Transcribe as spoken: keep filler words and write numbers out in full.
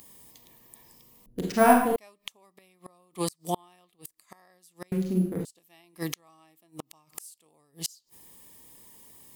The traffic out Torbay Road was wild, with cars racing first of Anger Drive and the box stores.